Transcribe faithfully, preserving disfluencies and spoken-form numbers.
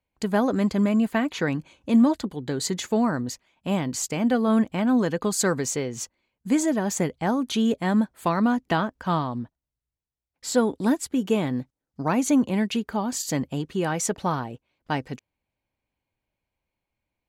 development and manufacturing in multiple dosage forms, and standalone analytical services. Visit us at L G M pharma dot com. So let's begin. Rising Energy Costs and A P I Supply by Pat-